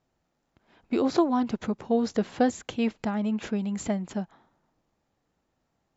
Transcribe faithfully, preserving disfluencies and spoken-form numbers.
we also want to propose the first cave dining training centre